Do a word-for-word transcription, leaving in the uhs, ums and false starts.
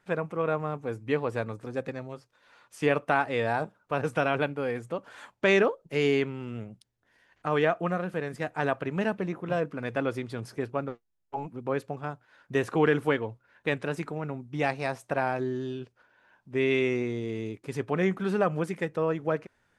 Era un programa pues viejo, o sea, nosotros ya tenemos cierta edad para estar hablando de esto, pero em, había una referencia a la primera película del planeta Los Simpsons, que es cuando Bob Esponja descubre el fuego, que entra así como en un viaje astral de que se pone incluso la música y todo igual